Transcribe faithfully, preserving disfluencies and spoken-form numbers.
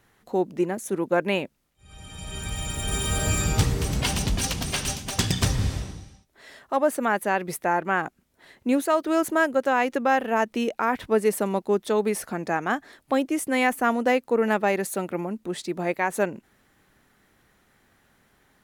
खोप दिन सुरु गर्ने। अब समाचार विस्तारमा। न्यू साउथ वेल्समा गत आइतबार राति आठ बजेसम्मको चौबिस घण्टामा पैंतिस नयाँ सामुदायिक कोरोना भाइरस संक्रमण पुष्टि भएका छन्।